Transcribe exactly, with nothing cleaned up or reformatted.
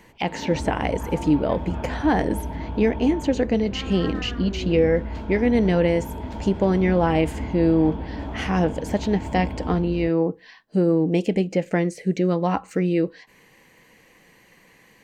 exercise, if you will, because your answers are going to change each year. You're going to notice people in your life who have such an effect on you, who make a big difference, who do a lot for you.